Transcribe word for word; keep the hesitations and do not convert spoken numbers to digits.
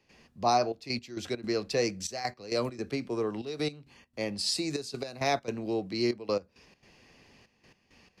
Bible teacher is going to be able to tell you exactly. Only the people that are living and see this event happen will be able to